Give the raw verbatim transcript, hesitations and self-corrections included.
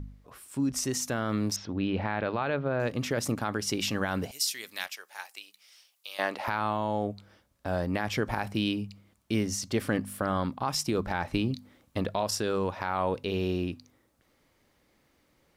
food systems. We had a lot of uh, interesting conversation around the history of naturopathy and how uh, naturopathy is different from osteopathy, and also how a